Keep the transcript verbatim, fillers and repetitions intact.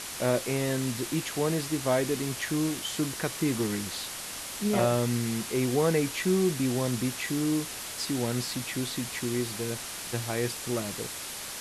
uh, and each one is divided in two subcategories. Yes. Um, A one, A two, B one, B two, C one, C two. C two is the, the highest level.